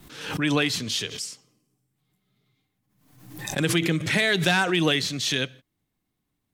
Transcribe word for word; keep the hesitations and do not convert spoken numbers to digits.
relationships. And if we compare that relationship